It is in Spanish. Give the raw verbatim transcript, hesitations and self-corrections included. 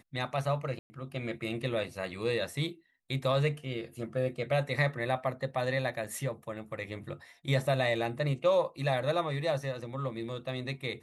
Me ha pasado, por ejemplo, que me piden que los ayude y así, y todos de que, siempre de que, espérate, deja de poner la parte padre de la canción, ponen, por ejemplo, y hasta la adelantan y todo, y la verdad la mayoría hace- hacemos lo mismo, yo también de que